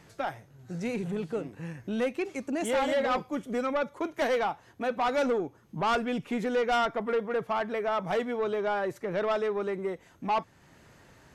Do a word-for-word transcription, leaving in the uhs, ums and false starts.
है जी बिल्कुल, लेकिन इतने ये, सारे ये आप कुछ दिनों बाद खुद कहेगा मैं पागल हूँ, बाल बिल खींच लेगा, कपड़े उपड़े फाड़ लेगा, भाई भी बोलेगा, इसके घर वाले बोलेंगे, माँ